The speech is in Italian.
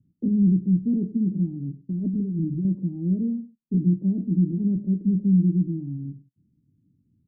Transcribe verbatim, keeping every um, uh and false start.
È un difensore centrale, abile nel gioco aereo e dotato di buona tecnica individuale.